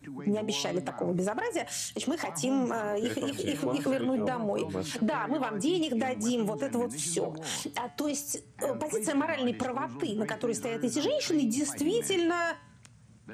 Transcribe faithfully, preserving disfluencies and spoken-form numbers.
не обещали такого безобразия, значит, мы хотим э, их, их, их, их вернуть домой. Да, мы вам денег дадим, вот это вот все. А, то есть э, позиция моральной правоты, на которой стоят эти женщины, действительно